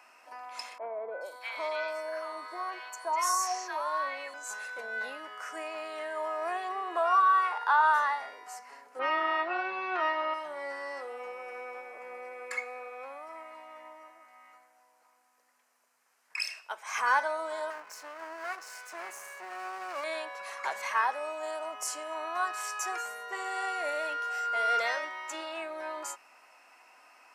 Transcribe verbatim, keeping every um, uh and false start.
And it's cold silence, and you clearing my eyes. I've had a little too much to think. I've had a little too much to think. And empty rooms.